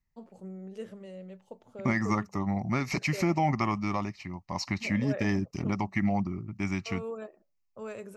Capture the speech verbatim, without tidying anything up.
pour me lire mes, mes propres copies. Exactement. Mais fais- tu fais donc de la, de la lecture parce que tu lis Ouais, tes, tes- les documents de, des études. ouais, ouais,